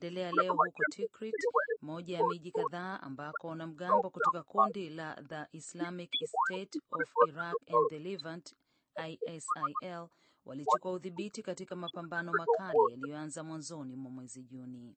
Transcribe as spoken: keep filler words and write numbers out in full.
Delea leo huko Tikrit, moja ya miji kadhaa ambako wanamgambo kutoka kundi la The Islamic State of Iraq and the Levant I S I L walichukua udhibiti katika mapambano makali yaliyoanza mwanzoni mwa mwezi Juni.